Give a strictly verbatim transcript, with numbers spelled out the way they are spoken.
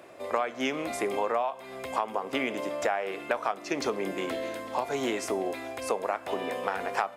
รอยยิ้มเสียงหัวเราะความหวังที่อยู่ในจิตใจและความชื่นชมยินดีเพราะพระเยซูทรงรักคุณอย่างมากนะครับ